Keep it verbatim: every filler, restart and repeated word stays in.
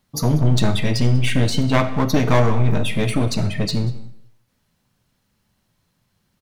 总统奖学金是新加坡最高荣誉的学术奖学金。